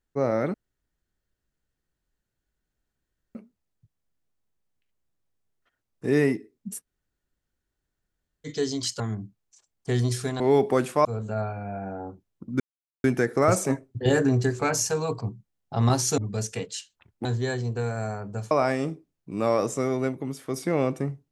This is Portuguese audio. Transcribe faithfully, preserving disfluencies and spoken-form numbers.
Claro. Ei, Que a gente tá, que a gente foi na ô, pode falar da, do Interclasse? é, do Interclasse, você é louco. Amassando o basquete. Na viagem da, da, Falar, hein? Nossa, eu lembro como se fosse ontem.